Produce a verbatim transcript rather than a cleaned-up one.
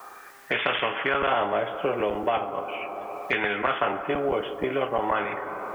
Es asociada a maestros lombardos, en el más antiguo estilo románico.